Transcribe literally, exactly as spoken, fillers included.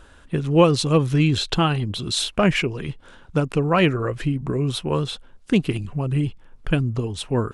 It was of these times especially that the writer of Hebrews was thinking when he penned those words.